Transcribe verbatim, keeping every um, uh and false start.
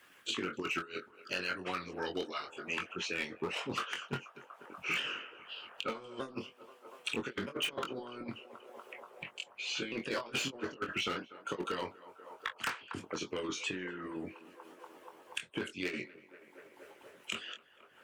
just going to butcher it, and everyone in the world will laugh at me for saying it. um, okay, milk chocolate one. Same thing. Oh, this is only thirty percent cocoa as opposed to fifty-eight.